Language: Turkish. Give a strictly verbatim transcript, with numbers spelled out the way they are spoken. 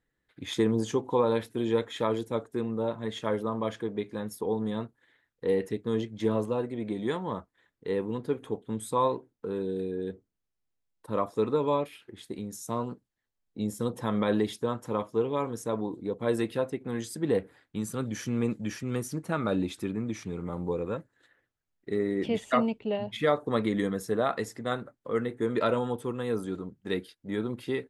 İşlerimizi çok kolaylaştıracak, şarjı taktığımda hani şarjdan başka bir beklentisi olmayan e, teknolojik cihazlar gibi geliyor ama e, bunun tabii toplumsal e, tarafları da var. İşte insan insanı tembelleştiren tarafları var. Mesela bu yapay zeka teknolojisi bile insanı düşünme, düşünmesini tembelleştirdiğini düşünüyorum ben bu arada. Ee, bir şey, bir Kesinlikle. şey aklıma geliyor mesela. Eskiden örnek veriyorum bir arama motoruna yazıyordum direkt. Diyordum ki